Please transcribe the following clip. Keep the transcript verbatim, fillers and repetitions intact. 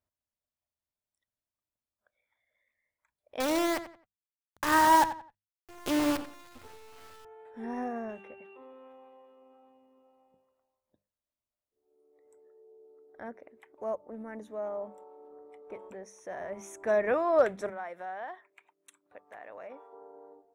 And uh, mm, okay. Okay. Well, we might as well get this uh, screwdriver. Put that away.